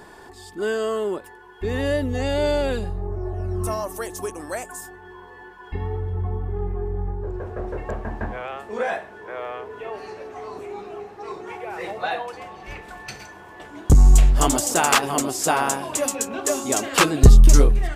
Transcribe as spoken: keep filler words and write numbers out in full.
Slim business. Tom French with them rats. Yeah. Who that? Yeah. Homicide, homicide. Yeah, I'm killing this drip.